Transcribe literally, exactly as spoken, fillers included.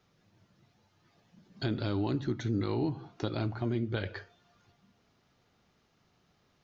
And I want you to know that I'm coming back.